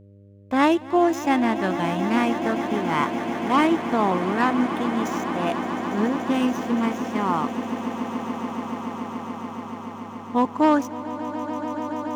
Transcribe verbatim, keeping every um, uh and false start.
対向車などがいないときは、ライトを上向きにして運転しましょう。歩行者